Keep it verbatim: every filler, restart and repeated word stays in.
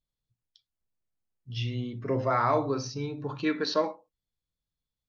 de provar algo assim, porque o pessoal